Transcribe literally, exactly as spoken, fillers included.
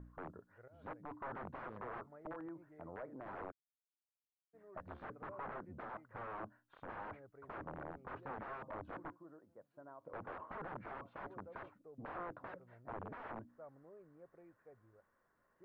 ZipRecruiter does their work for you, and right now, at ZipRecruiter dot com slash post a job on ZipRecruiter, it gets sent out to over one hundred job sites with just one click and done.